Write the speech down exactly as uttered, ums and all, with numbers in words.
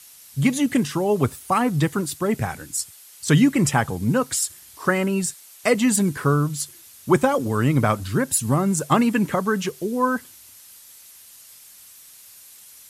gives you control with five different spray patterns, so you can tackle nooks, crannies, edges, and curves without worrying about drips, runs, uneven coverage, or